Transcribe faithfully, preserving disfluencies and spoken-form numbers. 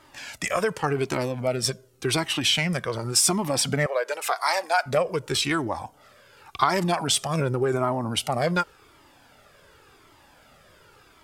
The other part of it that I love about it is that there's actually shame that goes on. Some of us have been able to identify, I have not dealt with this year well. I have not responded in the way that I want to respond. I have not